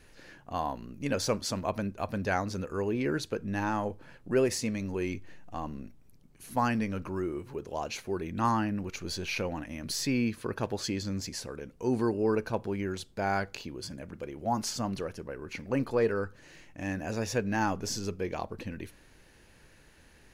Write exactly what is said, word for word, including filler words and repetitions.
Um, you know, some some up and up and downs in the early years, but now really seemingly um, finding a groove with Lodge forty-nine, which was his show on A M C for a couple seasons. He started Overlord a couple years back. He was in Everybody Wants Some, directed by Richard Linklater. And as I said, now this is a big opportunity.